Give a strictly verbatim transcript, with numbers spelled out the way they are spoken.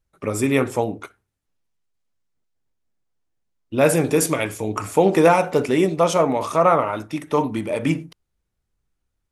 برازيليان فونك. لازم تسمع الفونك. الفونك ده حتى تلاقيه انتشر مؤخرا على التيك توك، بيبقى بيت